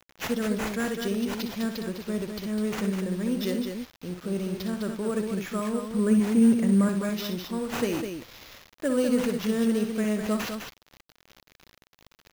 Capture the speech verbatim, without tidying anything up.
considering strategies to counter the threat of terrorism in the region, including tougher border control, policing and migration policies. The leaders of Germany, France, Austria,